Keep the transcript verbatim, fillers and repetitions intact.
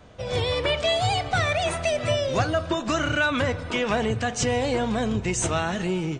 వలపు గుర్రమెక్కి వనిత చేయమంది స్వారీ